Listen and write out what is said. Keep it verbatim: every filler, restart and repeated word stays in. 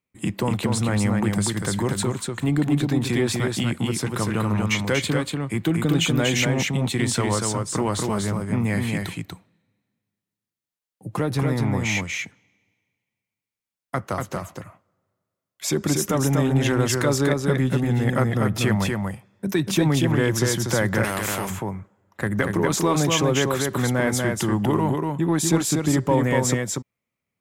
и тонким знанием быта святогорцев книга будет интересна и воцерковленному читателю, и только начинающему интересоваться православием неофиту. Украденные мощи. От автора. Все представленные ниже рассказы объединены одной темой. Этой темой является Святая гора Афон. Когда православный человек вспоминает Святую гору, его сердце переполняется